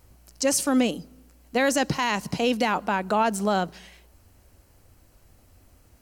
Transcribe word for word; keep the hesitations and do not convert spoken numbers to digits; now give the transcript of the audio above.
just for me. There's a path paved out by God's love.